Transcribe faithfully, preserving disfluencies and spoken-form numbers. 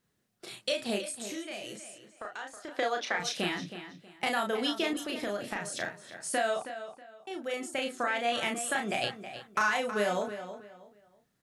It takes two days for us to fill a trash can, and on the weekends we fill it faster. So Wednesday, Friday, and Sunday, I will